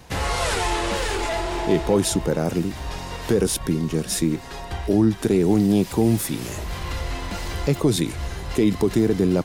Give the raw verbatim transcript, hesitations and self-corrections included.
e poi superarli per spingersi oltre ogni confine. È così che il potere della